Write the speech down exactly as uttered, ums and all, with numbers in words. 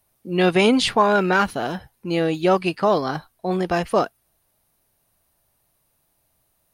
Nirvaneshwara Matha near Yogikola only by foot.